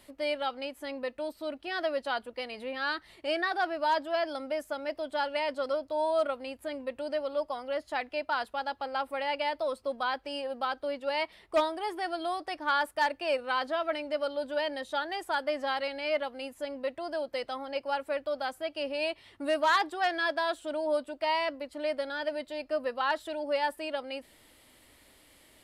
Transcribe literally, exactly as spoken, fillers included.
ਤੇ ਰਵਨੀਤ ਸਿੰਘ ਬਿੱਟੂ ਸੁਰਖੀਆਂ ਦੇ ਵਿੱਚ ਆ ਚੁੱਕੇ ਨੇ। ਜੀ ਹਾਂ, ਇਹਨਾਂ ਦਾ ਵਿਵਾਦ ਜੋ ਹੈ ਲੰਬੇ ਸਮੇਂ ਤੋਂ ਚੱਲ ਰਿਹਾ ਹੈ। ਜਦੋਂ ਤੋਂ ਰਵਨੀਤ ਸਿੰਘ ਬਿੱਟੂ ਦੇ ਵੱਲੋਂ ਕਾਂਗਰਸ ਛੱਡ ਕੇ ਭਾਜਪਾ ਦਾ ਪੱਲਾ ਫੜਿਆ ਗਿਆ ਤਾਂ ਉਸ ਤੋਂ ਬਾਅਦ ਬਾਅਦ ਤੋਂ ਹੀ ਜੋ ਹੈ ਕਾਂਗਰਸ ਦੇ ਵੱਲੋਂ ਤੇ ਖਾਸ ਕਰਕੇ ਰਾਜਾ ਵੜਿੰਗ ਦੇ ਵੱਲੋਂ ਜੋ ਹੈ ਨਿਸ਼ਾਨੇ ਸਾਧੇ ਜਾ ਰਹੇ ਨੇ ਰਵਨੀਤ ਸਿੰਘ ਬਿੱਟੂ ਦੇ ਉੱਤੇ। ਤਾਂ ਹੁਣ ਇੱਕ ਵਾਰ ਫਿਰ ਤੋਂ ਦੱਸੇ ਕਿ ਇਹ ਵਿਵਾਦ ਜੋ ਇਹਨਾਂ ਦਾ ਸ਼ੁਰੂ ਹੋ ਚੁੱਕਾ ਹੈ। ਪਿਛਲੇ ਦਿਨਾਂ ਦੇ ਵਿੱਚ ਇੱਕ ਵਿਵਾਦ ਸ਼ੁਰੂ ਹੋਇਆ ਸੀ ਰਵਨੀਤ